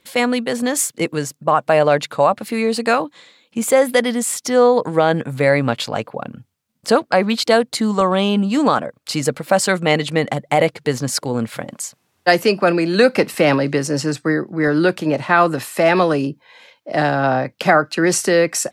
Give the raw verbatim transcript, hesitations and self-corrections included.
family business. It was bought by a large co-op a few years ago. He says that it is still run very much like one. So I reached out to Lorraine Uhlaner. She's a professor of management at EDHEC Business School in France. I think when we look at family businesses, we're, we're looking at how the family uh, characteristics,